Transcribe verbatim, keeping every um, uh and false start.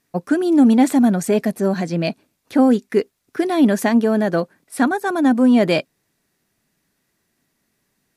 区民の皆様の生活をはじめ、教育、区内の産業など様々な分野で